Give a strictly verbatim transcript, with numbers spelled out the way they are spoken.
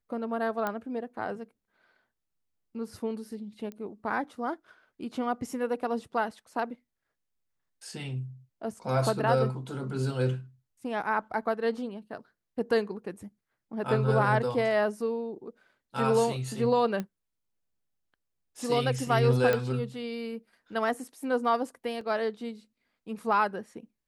Quando eu morava lá na primeira casa, nos fundos a gente tinha aqui o pátio lá e tinha uma piscina daquelas de plástico, sabe? Sim, As clássico da quadradas. cultura brasileira. Sim, a, a a quadradinha, aquela. Retângulo, quer dizer. Um Ah, não era retangular que redondo. é azul de, Ah, lo, sim, de sim. lona. De lona Sim, que sim, vai eu os lembro. palitinhos de. Não essas piscinas novas que tem agora de inflada, assim.